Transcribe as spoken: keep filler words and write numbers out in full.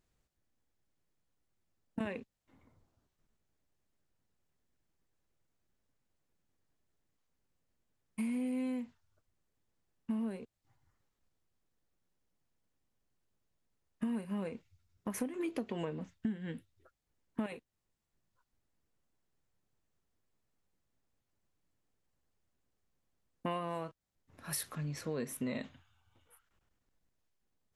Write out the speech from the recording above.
はい。えー、はい。はい、はい。あ、それ見たと思います。うんうん。はい。ああ、確かにそうですね。